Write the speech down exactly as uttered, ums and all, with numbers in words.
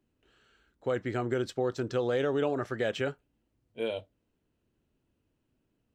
quite become good at sports until later. We don't want to forget you. Yeah.